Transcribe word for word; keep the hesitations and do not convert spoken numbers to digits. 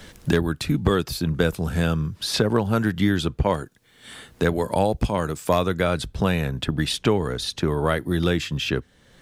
There were two births in Bethlehem several hundred years apart that were all part of Father God's plan to restore us to a right relationship